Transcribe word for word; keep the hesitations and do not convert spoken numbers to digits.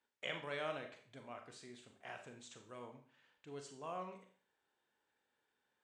embryonic democracies from Athens to Rome, to its long